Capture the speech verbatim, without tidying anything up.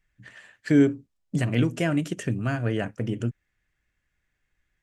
คืออย่างไอ้ลูกแก้วนี้คิดถึงมากเลยอยากไปดีดลูก